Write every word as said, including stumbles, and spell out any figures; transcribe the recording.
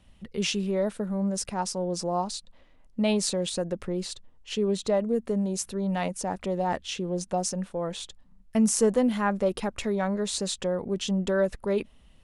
Is she here for whom this castle was lost? Nay, sir, said the priest. She was dead within these three nights after that she was thus enforced. And sithen have they kept her younger sister, which endureth great